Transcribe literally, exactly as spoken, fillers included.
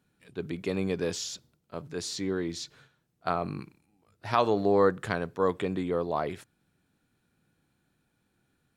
at the beginning of this of this series, um, how the Lord kind of broke into your life.